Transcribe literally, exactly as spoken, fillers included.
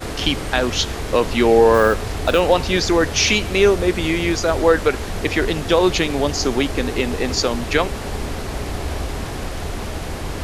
keep out of your, I don't want to use the word cheat meal, maybe you use that word, but if you're indulging once a week in, in, in some junk